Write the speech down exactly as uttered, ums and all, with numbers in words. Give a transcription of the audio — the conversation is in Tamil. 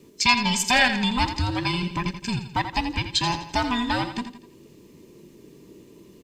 சென்னை ஸ்டாலினி மருத்துவமனையில் படித்து பட்டம் பெற்ற தமிழ்நாட்டு